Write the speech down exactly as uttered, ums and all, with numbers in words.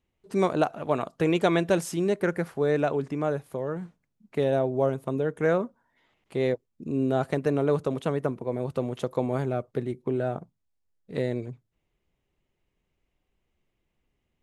última- la- bueno, técnicamente al cine creo que fue la última de Thor, que era War and Thunder, creo, que mm, a la gente no le gustó mucho, a mí tampoco me gustó mucho cómo es la película en...